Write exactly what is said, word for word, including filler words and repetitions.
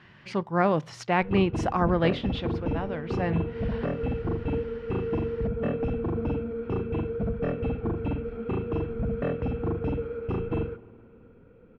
personal growth, stagnates our relationships with others. And